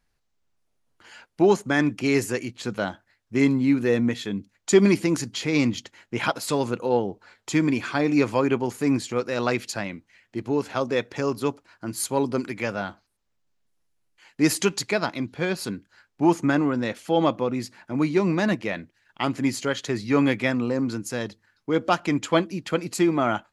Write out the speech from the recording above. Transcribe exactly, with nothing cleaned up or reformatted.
Both men gazed at each other. They knew their mission. Too many things had changed. They had to solve it all. Too many highly avoidable things throughout their lifetime. They both held their pills up and swallowed them together. They stood together in person. Both men were in their former bodies and were young men again. Anthony stretched his young again limbs and said, "We're back in twenty twenty-two, Mara.